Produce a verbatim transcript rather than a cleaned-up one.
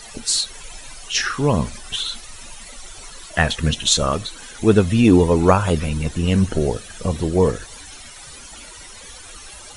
"Trunks?" asked Mister Suggs, with a view of arriving at the import of the word.